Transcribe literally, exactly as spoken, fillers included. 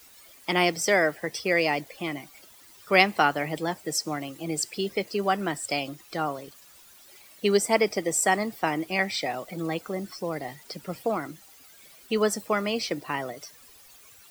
and I observe her teary-eyed panic. Grandfather had left this morning in his P fifty-one Mustang, Dolly. He was headed to the Sun and Fun Air Show in Lakeland, Florida, to perform. He was a formation pilot.